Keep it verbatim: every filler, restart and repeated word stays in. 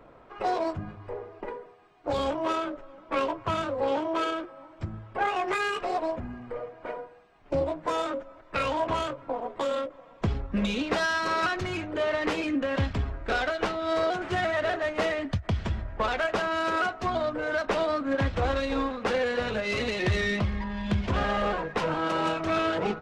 நீனா நீந்தர நீந்தர கடலும் சேரலையே, படகா போகிற போகிற கரையும் சேரலையே.